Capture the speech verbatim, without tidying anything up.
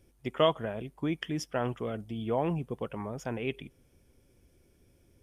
The crocodile quickly sprang toward the young hippopotamus and ate it.